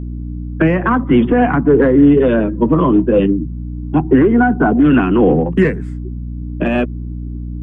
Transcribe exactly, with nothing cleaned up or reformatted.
active say at the uh, regional tribunal no. Yes. Uh,